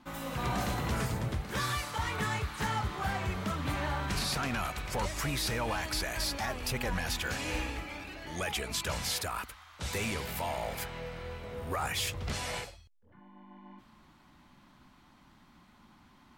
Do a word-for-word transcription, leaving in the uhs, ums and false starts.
Sign up for pre-sale access at Ticketmaster. Legends don't stop. They evolve. Rush.